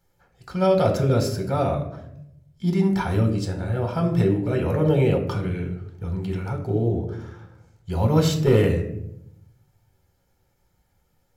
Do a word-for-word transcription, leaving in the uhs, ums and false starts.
클라우드 아틀라스가 일 인 다역이잖아요. 한 배우가 여러 명의 역할을 연기를 하고 여러 시대의